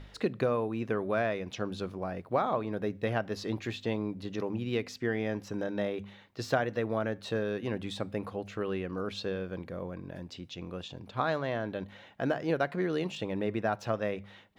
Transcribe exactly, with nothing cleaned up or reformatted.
This could go either way in terms of like, wow, you know, they, they had this interesting digital media experience and then they decided they wanted to, you know, do something culturally immersive and go and, and teach English in Thailand. And, and that, you know, that could be really interesting. And maybe that's how they